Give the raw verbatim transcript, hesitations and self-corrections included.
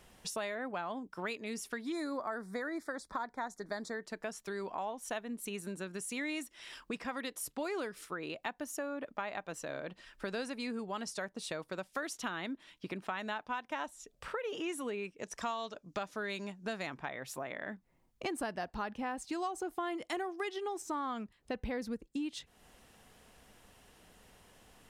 Slayer, well, great news for you. Our very first podcast adventure took us through all seven seasons of the series. We covered it spoiler-free, episode by episode. For those of you who want to start the show for the first time, you can find that podcast pretty easily. It's called Buffering the Vampire Slayer. Inside that podcast, you'll also find an original song that pairs with each